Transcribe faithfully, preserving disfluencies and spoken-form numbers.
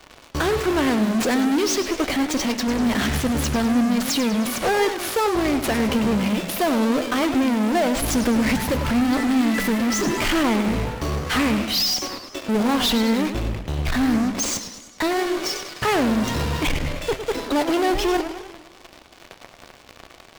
I'm from Ireland, and usually people can't detect where my accent is from in my streams, but some words are given it, so I've made a list of the words that bring out my accent. Car, harsh, water, can't, and Ireland. Let me know if you want...